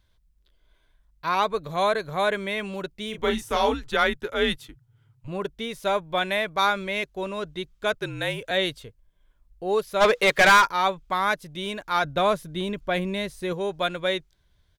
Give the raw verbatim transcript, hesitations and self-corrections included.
आब घर घरमे मूर्ति बैसाओल जाइत अछि, मूर्तिसभ बनयबामे कोनो दिक्कत नहि अछि, ओसभ एकरा आब पाँच दिन आ दस दिन पहिने सेहो बनबैत